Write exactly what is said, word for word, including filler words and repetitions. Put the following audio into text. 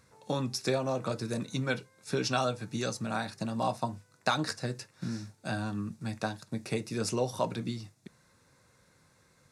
Und der Januar geht ja dann immer viel schneller vorbei, als man eigentlich dann am Anfang gedacht hat. Mhm. Ähm, man denkt, man geht in das Loch, aber dabei